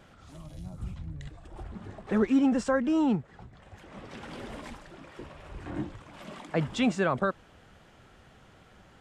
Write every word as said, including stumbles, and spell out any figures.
No, they're not eating it. They were eating the sardine. I jinxed it on purpose.